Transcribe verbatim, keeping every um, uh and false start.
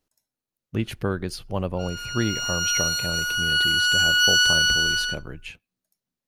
Leechburg is one of only three Armstrong County communities to have full-time police coverage.